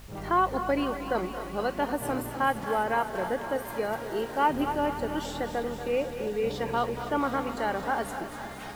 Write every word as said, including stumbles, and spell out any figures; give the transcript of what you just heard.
यथा उपरि उक्तं भवतः संस्थाद्वारा प्रदत्तस्य एकाधिकचतुश्शतंके निवेशः उत्तमः विचारः अस्ति।